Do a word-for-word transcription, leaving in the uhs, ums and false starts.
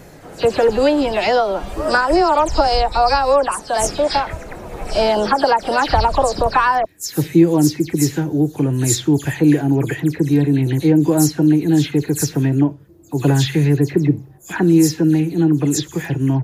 way kala duwan yihiin noocyadooda maalmihii hore horta ee xoogaa u dhacsanay suuqa een hadda laakiin maasha Allah kor u soo kacay Safiyo oo aan si kadisa ugu kulannay suuqa xilli aan warbixin ka diyaarinaynay ayaan go'aansanay inaan sheeko ka sameeyno ogolaanshaheeda kadib waxaan yeesanay inaan bal isku xirno